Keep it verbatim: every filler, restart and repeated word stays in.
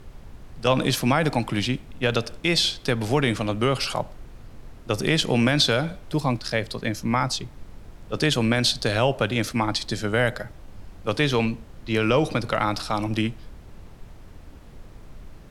Dan is voor mij de conclusie, ja, dat is ter bevordering van het burgerschap. Dat is om mensen toegang te geven tot informatie. Dat is om mensen te helpen die informatie te verwerken. Dat is om dialoog met elkaar aan te gaan, om die